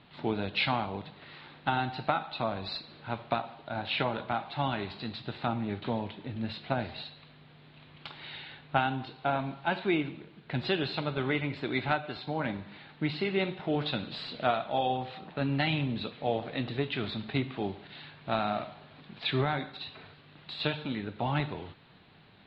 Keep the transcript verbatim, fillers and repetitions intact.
for their child, and to baptise, have uh, Charlotte baptised into the family of God in this place. And um, as we consider some of the readings that we've had this morning, we see the importance uh, of the names of individuals and people uh, throughout, certainly the Bible.